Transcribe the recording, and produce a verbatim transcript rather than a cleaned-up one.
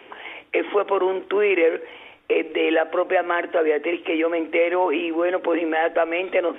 eh, fue por un Twitter eh, de la propia Marta Beatriz que yo me entero y bueno, pues inmediatamente nos